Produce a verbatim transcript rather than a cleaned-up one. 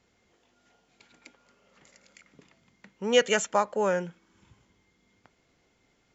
Нет, я спокоен.